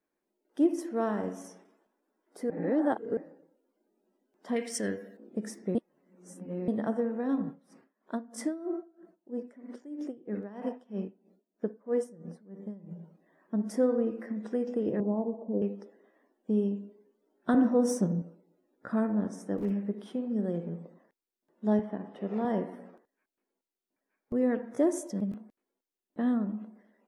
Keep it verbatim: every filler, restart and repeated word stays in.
gives rise to the types of experience in other realms until we completely eradicate the poisons within, until we completely eradicate the unwholesome karmas that we have accumulated life after life. We are destined, bound